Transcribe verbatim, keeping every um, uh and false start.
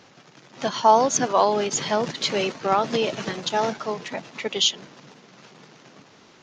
The Halls have always held to a broadly evangelical tra- tradition.